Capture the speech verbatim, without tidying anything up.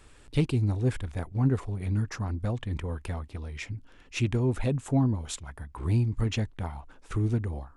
Taking the lift of that wonderful inertron belt into her calculation, she dove head foremost like a green projectile through the door.